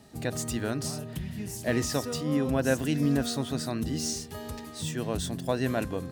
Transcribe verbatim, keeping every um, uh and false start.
Cat Stevens. Elle est sortie au mois d'avril mille neuf cent soixante-dix sur son troisième album.